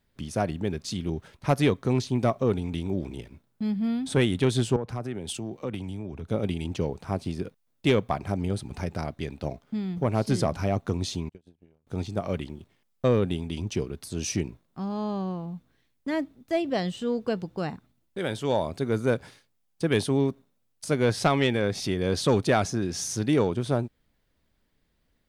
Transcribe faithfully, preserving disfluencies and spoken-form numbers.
比赛里面的记录，它只有更新到二零零五年。嗯哼，所以也就是说，他这本书二零零五的跟二零零九，它其实第二版它没有什么太大的变动。嗯，不然它至少它要更新，就是更新到二零二零零九的资讯。哦，那这一本书贵不贵啊？这本书哦，这个是这本书这个上面的写的售价是十六，就算